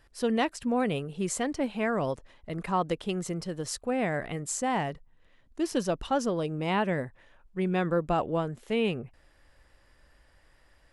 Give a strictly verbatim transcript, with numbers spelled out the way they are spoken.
So next morning he sent a herald and called the kings into the square and said, "This is a puzzling matter. Remember but one thing.